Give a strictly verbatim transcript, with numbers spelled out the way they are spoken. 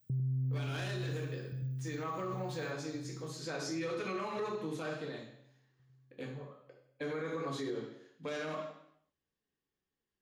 Bueno, él, si no me acuerdo cómo se llama, si, si, o sea, si yo te lo nombro, tú sabes quién es. Es, es muy reconocido. Bueno,